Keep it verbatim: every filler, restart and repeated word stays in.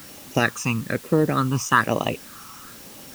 Faxing occurred on the satellite.